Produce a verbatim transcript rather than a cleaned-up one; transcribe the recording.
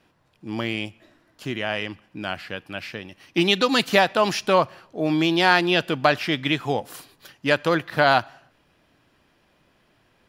мы теряем наши отношения. И не думайте о том, что у меня нет больших грехов. Я только